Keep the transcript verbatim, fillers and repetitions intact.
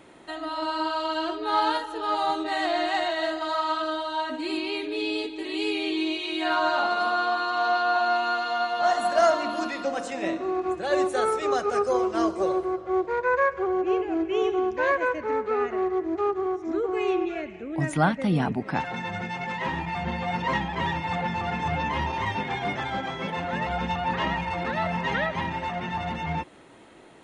Zdravica svima tako naokolo. Od Zlata jabuka.